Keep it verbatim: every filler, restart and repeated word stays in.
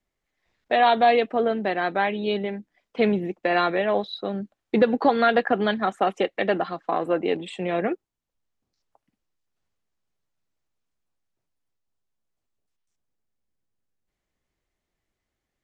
Beraber yapalım, beraber yiyelim, temizlik beraber olsun. Bir de bu konularda kadınların hassasiyetleri de daha fazla diye düşünüyorum.